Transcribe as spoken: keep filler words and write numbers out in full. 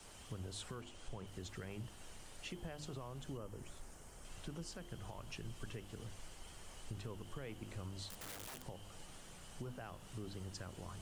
When this first point is drained, she passes on to others, to the second haunch in particular, until the prey becomes pulp, without losing its outline.